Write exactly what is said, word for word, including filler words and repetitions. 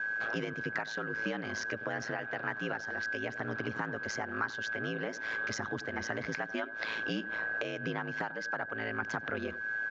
identificar soluciones que puedan ser alternativas a las que ya están utilizando, que sean más sostenibles, que se ajusten a esa legislación y eh, dinamizarles para poner en marcha proyectos.